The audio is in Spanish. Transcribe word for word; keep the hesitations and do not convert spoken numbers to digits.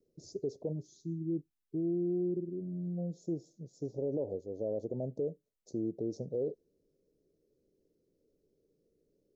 es, es conocido por mm, sus, sus relojes. O sea, básicamente, si te dicen, eh,